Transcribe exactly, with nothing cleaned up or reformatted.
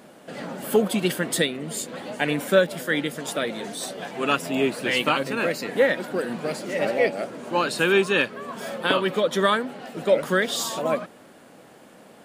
forty different teams and in thirty-three different stadiums. Well, that's a useless fact, isn't it? Yeah. That's pretty impressive. Yeah, that's good. Like that. Right, so who's here? Uh, we've got Jerome, we've got Chris. Hello.